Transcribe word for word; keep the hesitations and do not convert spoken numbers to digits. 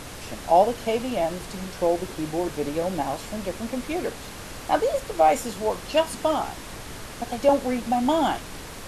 all the K V Ms to control the keyboard, video, mouse from different computers. Now these devices work just fine, but they don't read my mind.